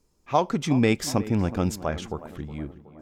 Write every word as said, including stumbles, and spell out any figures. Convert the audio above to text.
How could you make something like Unsplash work for you?